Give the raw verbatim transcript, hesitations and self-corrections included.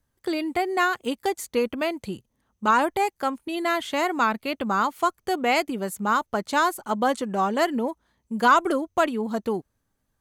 ક્લિન્ટનના એક જ સ્ટેટમેન્ટથી, બાયોટેક કંપનીના શેરમાર્કેટમાં ફક્ત બે દિવસમાં પચાસ અબજ ડોલરનું ગાબડું પડ્યું હતું.